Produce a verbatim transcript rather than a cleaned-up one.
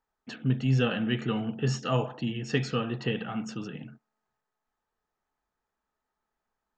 Mit dieser Entwicklung ist auch die Sexualität anzusehen.